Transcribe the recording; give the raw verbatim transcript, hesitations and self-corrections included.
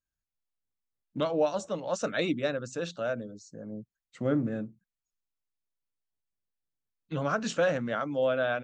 لا هو اصلا اصلا عيب يعني، بس قشطه يعني، بس يعني مش مهم يعني. هو ما حدش فاهم يا عم، هو انا يعني